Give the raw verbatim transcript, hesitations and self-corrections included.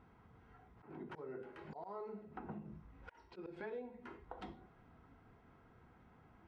We put it on to the fitting.